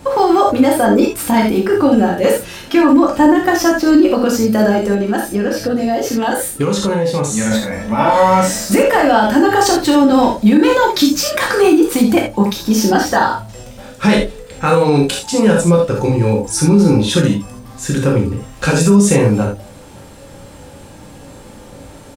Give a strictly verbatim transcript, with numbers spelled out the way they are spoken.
方を皆さんに伝えていくコーナーです。今日も田中社長にお越しいただいております。よろしくお願いします。よろしくお願いします。よろしくお願いします。前回は田中社長の夢のキッチン革命についてお聞きしました。はい、あのキッチンに集まったゴミをスムーズに処理するためにね、家事動線だ